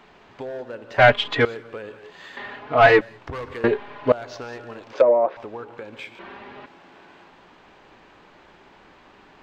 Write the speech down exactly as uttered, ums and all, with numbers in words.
bowl that attached to it, but I broke it last night when it fell off the workbench.